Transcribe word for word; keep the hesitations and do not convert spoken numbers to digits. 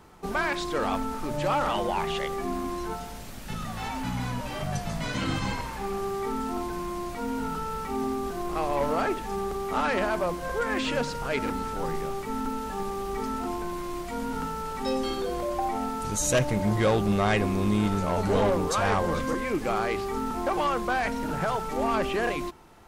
Master of Kujara washing. All right, I have a precious item for you. The second golden item we'll need is the golden tower. For you guys, come on back and help wash any.